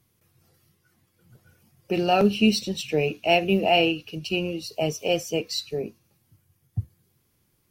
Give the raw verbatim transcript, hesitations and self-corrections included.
Below Houston Street, Avenue A continues as Essex Street.